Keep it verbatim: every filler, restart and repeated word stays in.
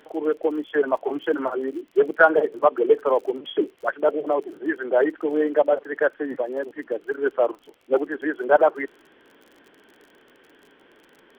kuru commission ma commission maviri yekutanga Zimbabwe Electoral Commission vachida kuona kuti zvizi ngaitwe uye ingabatsirika sei panyaya yekugadzirira sarudzo nekuti zvizi ngada kuita